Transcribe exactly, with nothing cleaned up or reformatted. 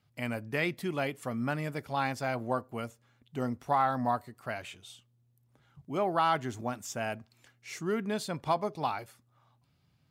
and a day too late from many of the clients I have worked with during prior market crashes. Will Rogers once said, "Shrewdness in public life